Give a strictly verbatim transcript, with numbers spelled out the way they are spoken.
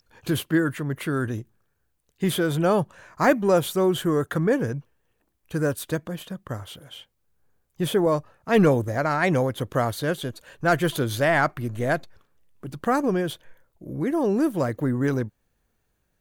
to spiritual maturity. He says, no, I bless those who are committed to that step-by-step process. You say, well, I know that. I know it's a process. It's not just a zap you get. But the problem is, we don't live like we really